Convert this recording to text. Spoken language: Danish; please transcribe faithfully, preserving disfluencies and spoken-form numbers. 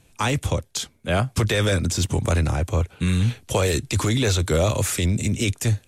iPod. Ja. På daværende tidspunkt var det en iPod. Mm. Prøv at, det kunne ikke lade sig gøre at finde en ægte